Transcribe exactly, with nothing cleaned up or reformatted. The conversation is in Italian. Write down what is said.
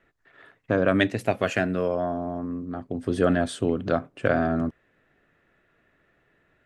Cioè, veramente sta facendo una confusione assurda. Cioè, non-